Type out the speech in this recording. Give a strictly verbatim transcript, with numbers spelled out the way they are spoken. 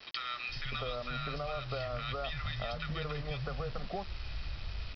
соревноваться за первое место в этом конкурсе.